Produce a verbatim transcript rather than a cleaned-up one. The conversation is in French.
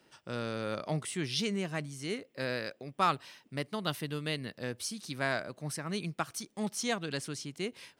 euh, anxieux généralisé. Euh, on parle maintenant d'un phénomène euh, psy qui va concerner une partie entière de la société.